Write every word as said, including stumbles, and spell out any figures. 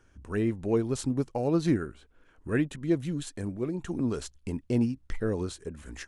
Brave boy listened with all his ears, ready to be of use and willing to enlist in any perilous adventure.